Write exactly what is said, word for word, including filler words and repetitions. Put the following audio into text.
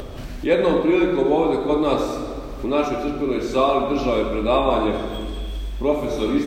Jednom prilikom ovdje kod nas u našoj crkvenoj sali držao je predavanje profesor